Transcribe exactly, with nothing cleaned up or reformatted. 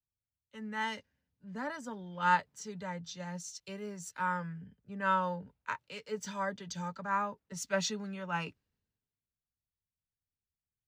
And that that is a lot to digest. It is, um, you know, it, it's hard to talk about, especially when you're like